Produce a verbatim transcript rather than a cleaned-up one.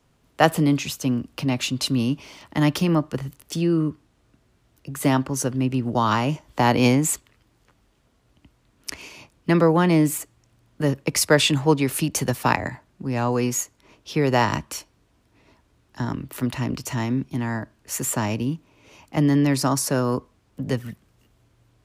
That's an interesting connection to me. And I came up with a few examples of maybe why that is. Number one is the expression, hold your feet to the fire. We always hear that um, from time to time in our society. And then there's also the